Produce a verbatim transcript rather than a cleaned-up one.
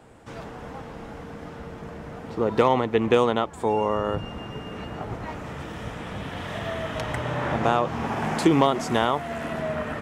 So the dome had been building up for about two months now.